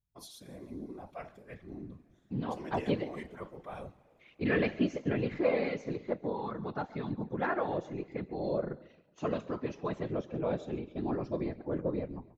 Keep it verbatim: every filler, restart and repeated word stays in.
No sucede en ninguna parte del mundo. No, Eso me tiene de... muy preocupado. ¿Y lo elegís, lo elige, se elige por votación popular o se elige por... son los propios jueces los que lo eligen o, los gobier o el gobierno?